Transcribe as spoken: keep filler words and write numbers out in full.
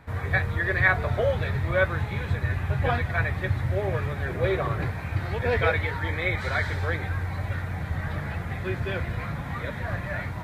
You're going to have to hold it, whoever's using it, because it kind of tips forward when there's weight on it. It's got to get remade, but I can bring it. Please do. Yep.